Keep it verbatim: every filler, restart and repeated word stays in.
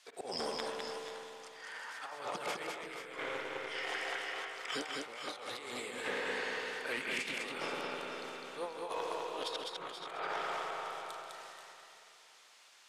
Умут. А в отношении наслаждения религии, то